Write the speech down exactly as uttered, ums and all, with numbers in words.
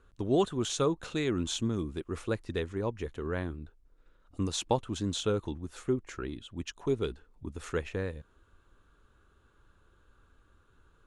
The water was so clear and smooth it reflected every object around, and the spot was encircled with fruit trees which quivered with the fresh air.